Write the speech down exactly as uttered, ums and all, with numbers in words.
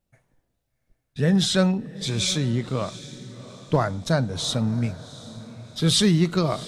人生只是一个短暂的生命，只是一个